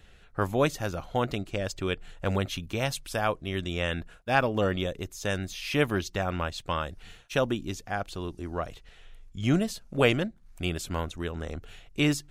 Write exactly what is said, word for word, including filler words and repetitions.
Her voice has a haunting cast to it, and when she gasps out near the end, that'll learn you, it sends shivers down my spine. Shelby is absolutely right. Eunice Wayman, Nina Simone's real name, is